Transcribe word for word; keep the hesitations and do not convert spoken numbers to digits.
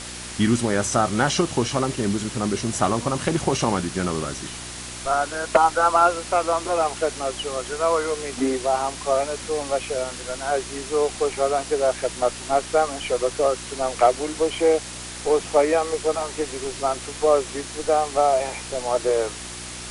دیروز میسر نشد. خوشحالم که امروز میتونم بهشون سلام کنم. خیلی خوش آمدید جناب وزیر. بله، بنده هم عرض سلام دارم خدمت شما جناب آقای امیدی و همکارانتون و شنوندگان عزیز و خوشحالم که در خدمتتون هستم. انشاءالله کارتونم قبول باشه. عذرخواهی هم میکنم که دیروز من تو بازدید بودم و احتمال